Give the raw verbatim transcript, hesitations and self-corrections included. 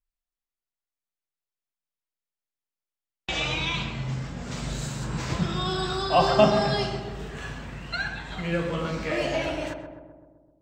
Oh, mira por la